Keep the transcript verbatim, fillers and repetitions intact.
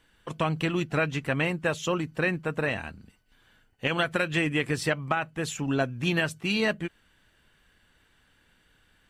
morto anche lui tragicamente a soli trentatré anni. È una tragedia che si abbatte sulla dinastia più